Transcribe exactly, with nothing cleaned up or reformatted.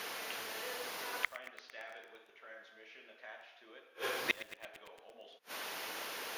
trying to stab it with the transmission attached to it, and had to go almost